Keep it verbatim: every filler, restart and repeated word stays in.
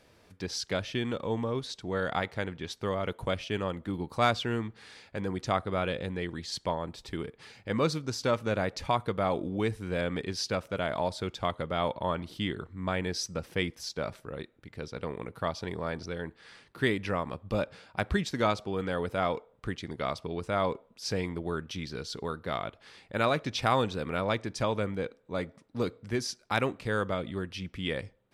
discussion almost, where I kind of just throw out a question on Google Classroom and then we talk about it and they respond to it. And most of the stuff that I talk about with them is stuff that I also talk about on here, minus the faith stuff, right? Because I don't want to cross any lines there and create drama. But I preach the gospel in there without preaching the gospel, without saying the word Jesus or God. And I like to challenge them, and I like to tell them that, like, look, this, I don't care about your G P A.